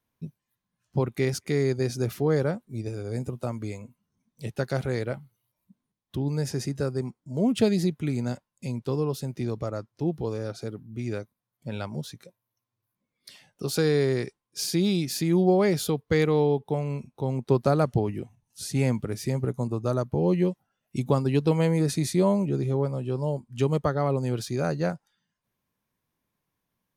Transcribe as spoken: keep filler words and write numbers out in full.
porque es que desde fuera y desde dentro también, esta carrera, tú necesitas de mucha disciplina en todos los sentidos para tú poder hacer vida en la música. Entonces, sí, sí hubo eso, pero con, con total apoyo. Siempre, siempre con total apoyo. Y cuando yo tomé mi decisión, yo dije, bueno, yo no, yo me pagaba la universidad ya.